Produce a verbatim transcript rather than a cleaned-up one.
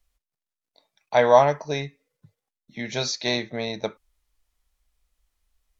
Ironically, you just gave me the